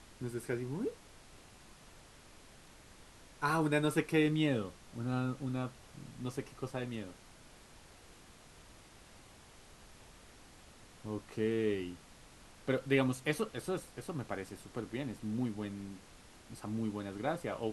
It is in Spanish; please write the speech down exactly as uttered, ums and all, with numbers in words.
¿No es de Scary Movie? Ah, una no sé qué de miedo. Una, una no sé qué cosa de miedo. Ok. Pero digamos, eso, eso es, eso me parece súper bien. Es muy buen, o sea, muy buenas gracias. O